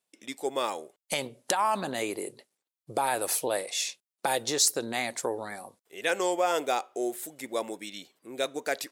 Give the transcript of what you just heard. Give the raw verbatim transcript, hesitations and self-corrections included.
likomao, and dominated by the flesh, by just the natural realm. Era n'obanga ofugibwa mubiri nga gwe kati